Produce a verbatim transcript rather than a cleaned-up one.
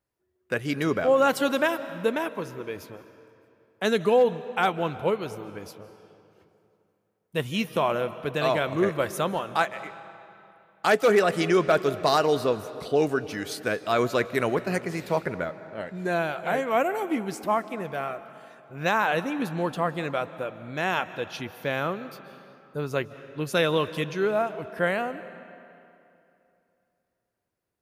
that he knew about. Well, that's where the map, the map was in the basement. And the gold at one point was in the basement. That he thought of, but then oh, it got okay. moved by someone. I I thought he like he knew about those bottles of clover juice that I was like, you know, what the heck is he talking about? All right. No, I, I don't know if he was talking about that. I think he was more talking about the map that she found. That was like, looks like a little kid drew that with crayon.